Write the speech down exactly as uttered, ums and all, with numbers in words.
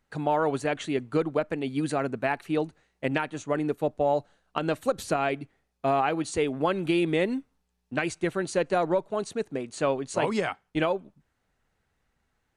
Kamara was actually a good weapon to use out of the backfield and not just running the football. On the flip side, uh, I would say one game in, nice difference that uh, Roquan Smith made. So it's like, oh, yeah. you know,